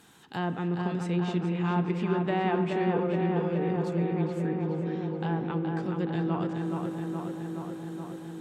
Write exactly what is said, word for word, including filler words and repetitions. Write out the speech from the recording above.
Um, and the conversation we have. If you were there, I'm sure you already know it was really, really fruitful. Um, and we covered a lot of, a lot of, a lot of, a lot of.